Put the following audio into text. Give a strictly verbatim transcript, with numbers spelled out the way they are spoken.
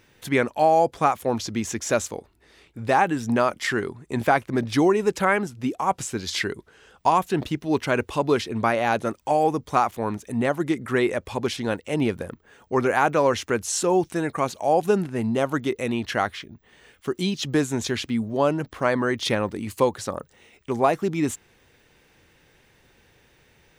to be on all platforms to be successful. That is not true. In fact, the majority of the times, the opposite is true. Often people will try to publish and buy ads on all the platforms and never get great at publishing on any of them, or their ad dollars spread so thin across all of them that they never get any traction. For each business, there should be one primary channel that you focus on. It'll likely be this